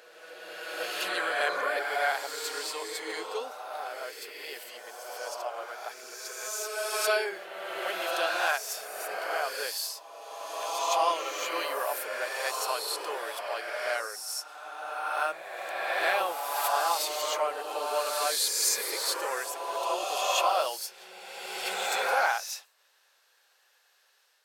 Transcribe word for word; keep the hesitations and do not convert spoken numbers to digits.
Can you remember it without having to resort to Google? Uh, it took me a few minutes the first time I went back and looked at this. So, when you've done that, think about this. As a child, I'm sure you were often read bedtime stories by your parents. Um, now, I ask you to try and recall one of those specific stories that you were told as a child. Can you do that?